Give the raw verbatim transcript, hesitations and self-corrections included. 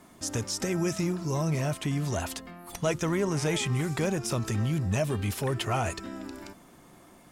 that stay with you long after you've left. Like the realization you're good at something you never before tried.